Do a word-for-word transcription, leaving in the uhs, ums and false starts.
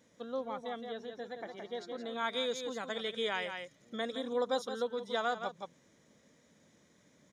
सुल्लू वहाँ से हम जैसे जैसे कचरे के इसको निंगा के इसको जहाँ तक लेके आए, मैंने कि रोड पे सुल्लू कुछ ज़्यादा